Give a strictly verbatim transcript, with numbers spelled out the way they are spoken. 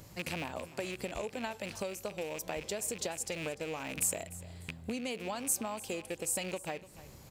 and come out, but you can open up and close the holes by just adjusting where the lines sit. We made one small cage with a single pipe